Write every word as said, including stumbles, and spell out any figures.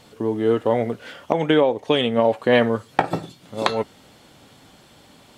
real good. So I'm gonna I'm gonna do all the cleaning off camera. I don't want